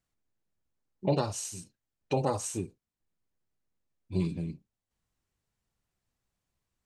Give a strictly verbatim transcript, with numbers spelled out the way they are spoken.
东大寺，东大寺，嗯嗯